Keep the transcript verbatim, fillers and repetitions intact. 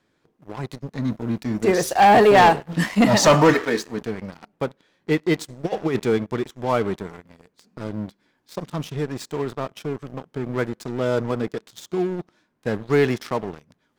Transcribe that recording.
Why didn't anybody do this? Do this earlier. uh, so I'm really pleased that we're doing that. But it, it's what we're doing, but it's why we're doing it. And sometimes you hear these stories about children not being ready to learn when they get to school. They're really troubling.